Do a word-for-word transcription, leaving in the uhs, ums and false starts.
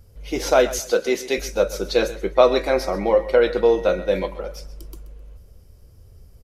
He cites statistics that suggest Republicans are more charitable than Democrats.